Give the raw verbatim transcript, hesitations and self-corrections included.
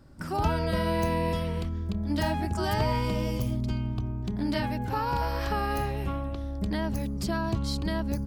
corner and every glade and every part, never touched, never